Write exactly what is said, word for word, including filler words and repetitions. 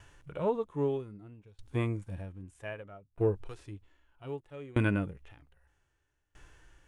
But all the cruel and unjust things that have been said about poor pussy I will tell you in another chapter.